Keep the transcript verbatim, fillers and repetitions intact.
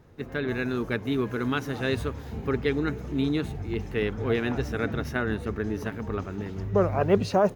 Está el verano educativo, pero más allá de eso, porque algunos niños este, obviamente se retrasaron en su aprendizaje por la pandemia. Bueno, ANEP ya